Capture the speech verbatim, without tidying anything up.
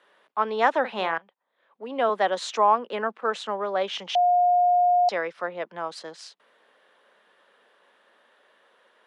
On the other hand, we know that a strong interpersonal relationship is necessary for hypnosis.